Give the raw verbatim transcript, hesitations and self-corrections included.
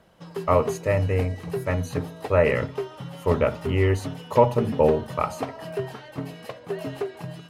Outstanding Offensive Player for that year's Cotton Bowl Classic.